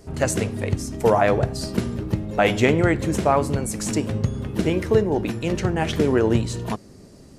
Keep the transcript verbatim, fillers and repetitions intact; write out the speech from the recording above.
Testing phase for iOS. By January two thousand sixteen, Pinklin will be internationally released on